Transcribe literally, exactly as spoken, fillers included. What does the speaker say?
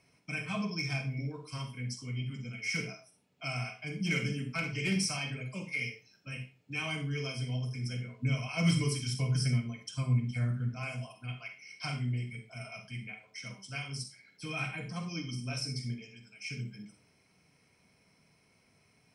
but I probably had more confidence going into it than I should have. Uh, and, you know, then you kind of get inside, you're like, okay, like, now I'm realizing all the things I don't know. I was mostly just focusing on, like, tone and character and dialogue, not, like, how do we make a, a big network show. So that was, so I, I probably was less intimidated than I should have been.